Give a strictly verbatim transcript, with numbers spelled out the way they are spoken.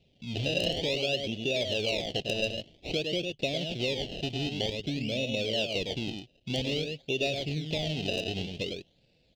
ઘણા જીત્યા હોવા છતાં સતત પાંચ વર્ષ સુધી બઢતી ન મળ્યા પછી મને ઉદાસીનતાની લાગણી થઈ.